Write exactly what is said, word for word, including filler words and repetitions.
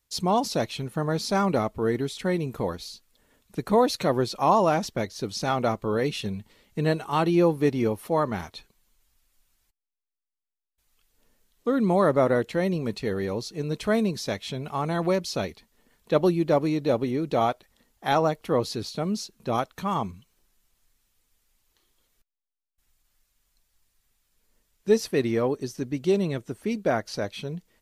Small section from our Sound Operators training course. The course covers all aspects of sound operation in an audio-video format. Learn more about our training materials in the training section on our website, w w w dot alectrosystems dot com. This video is the beginning of the feedback section